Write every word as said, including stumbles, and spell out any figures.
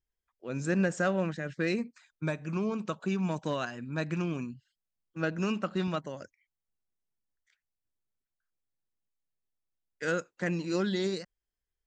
ونزلنا سوا ومش عارف ايه. مجنون تقييم مطاعم، مجنون. مجنون تقييم مطاعم. كان يقول لي ايه؟